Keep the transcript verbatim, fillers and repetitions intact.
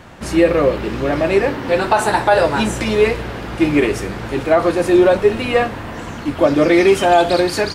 Cierro de ninguna manera. Pero no pasan las palomas. Impide que ingresen. El trabajo se hace durante el día y cuando regresa al atardecer